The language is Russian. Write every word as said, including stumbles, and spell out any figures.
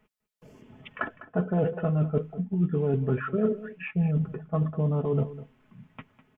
Такая страна, как Куба, вызывает большое восхищение у пакистанского народа.